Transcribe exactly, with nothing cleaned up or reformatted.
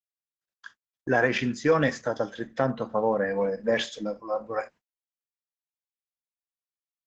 La recensione è stata altrettanto favorevole verso la collaborazione.